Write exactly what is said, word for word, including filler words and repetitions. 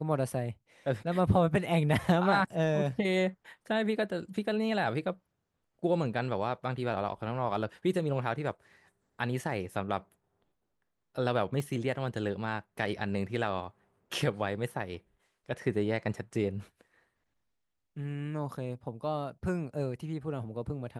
ก็มอเตอร์ไซค์เออแล้วมันพอมันเป็นแอ่งอ่าน้ำอ่ะเออโอเคใช่พี่ก็จะพี่ก็นี่แหละพี่ก็กลัวเหมือนกันแบบว่าบางทีแบบเราออกข้างนอกกันแล้วพี่จะมีรองเท้าที่แบบอันนี้ใส่สำหรับเราแบบไม่ซีเรียสว่ามันจะเลอะมากกับอีกอันหนึ่งที่เราเก็บไว้ไม่ใส่ก็คือจะแยกกันชัดเจนอืมโอเคผมก็เพิ่งเออที่พี่พูดนะผมก็เพิ่งมาท